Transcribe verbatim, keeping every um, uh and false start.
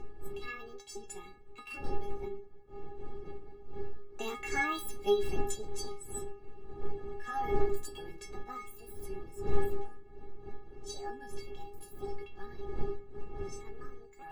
Karen and Peter are coming with them. They are Kara's favourite teachers. Kara wants to go into the bus as soon as possible. She almost forgets to say goodbye, but her mum